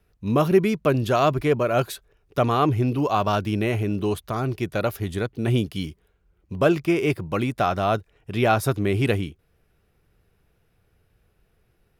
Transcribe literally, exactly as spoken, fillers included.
مغربی پنجاب کے برعکس، تمام ہندو آبادی نے ہندوستان کی طرف ہجرت نہیں کی بلکہ ایک بڑی تعداد ریاست میں ہی رہی۔